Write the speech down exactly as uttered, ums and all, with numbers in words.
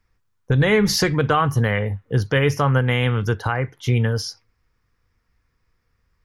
The name Sigmodontinae is based on the name of the type genus.